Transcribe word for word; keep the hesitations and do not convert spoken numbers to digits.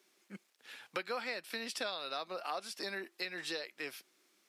But go ahead, finish telling it. I'll, I'll just inter- interject if